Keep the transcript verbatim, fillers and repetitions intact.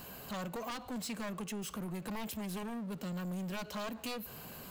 थार को। आप कौन सी कार को चूज करोगे कमेंट्स में जरूर बताना। महिंद्रा थार के